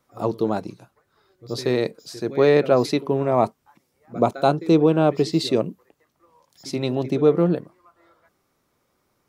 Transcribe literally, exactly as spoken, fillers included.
automática. Entonces se puede traducir con una ba- bastante buena precisión sin ningún tipo de problema.